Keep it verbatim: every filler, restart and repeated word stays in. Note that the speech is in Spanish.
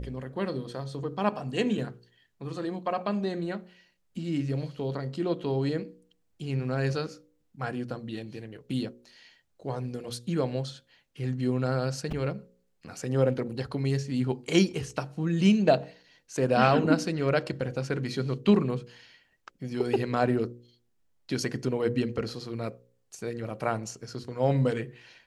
que no recuerdo, o sea, eso fue para pandemia. Nosotros salimos para pandemia y digamos todo tranquilo, todo bien. Y en una de esas, Mario también tiene miopía. Cuando nos íbamos, él vio una señora, una señora entre muchas comillas, y dijo, ¡Ey, está full linda! Será una señora que presta servicios nocturnos. Y yo dije, Mario, yo sé que tú no ves bien, pero eso es una señora trans, eso es un hombre.